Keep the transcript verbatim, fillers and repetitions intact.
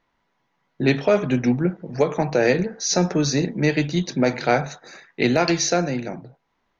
L'épreuve de double voit quant à elle s'imposer Meredith McGrath et Larisa Neiland.